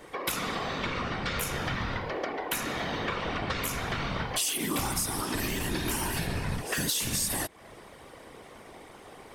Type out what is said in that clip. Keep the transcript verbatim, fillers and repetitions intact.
She walks on me at night, 'cause she said